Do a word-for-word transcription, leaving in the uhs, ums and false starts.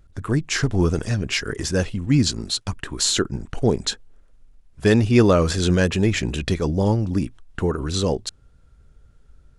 The great trouble with an amateur is that he reasons up to a certain point. Then he allows his imagination to take a long leap toward a result.